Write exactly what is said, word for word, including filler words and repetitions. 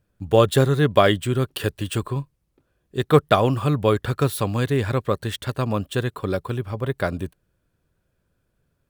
ବଜାରରେ ବାଇଜୁର କ୍ଷତି ଯୋଗୁଁ ଏକ ଟାଉନ୍‌ହଲ୍ ବୈଠକ ସମୟରେ ଏହାର ପ୍ରତିଷ୍ଠାତା ମଞ୍ଚରେ ଖୋଲାଖୋଲି ଭାବରେ କାନ୍ଦି